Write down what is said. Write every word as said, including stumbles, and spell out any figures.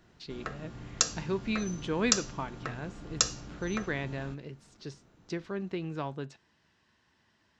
appreciate it. I hope you enjoy the podcast. It's pretty random. It's just different things all the time.